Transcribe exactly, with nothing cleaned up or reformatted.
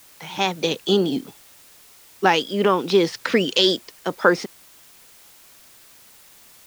to have that in you. Like, you don't just create a person